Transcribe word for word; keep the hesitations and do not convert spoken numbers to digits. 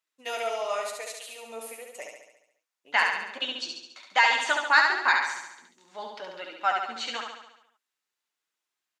neurológicas que o meu filho tem. Tá, entendi. Daí são quatro partes. Voltando ali, pode continuar.